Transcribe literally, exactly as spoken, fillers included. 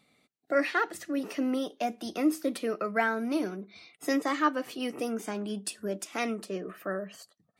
Perhaps we can meet at the Institute around noon, since I have a few things I need to attend to first.